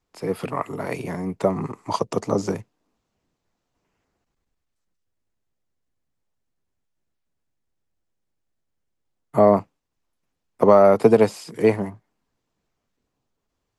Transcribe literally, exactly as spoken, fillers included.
تسافر ولا ايه يعني؟ انت مخطط لها ازاي؟ اه. طب تدرس ايه هناك؟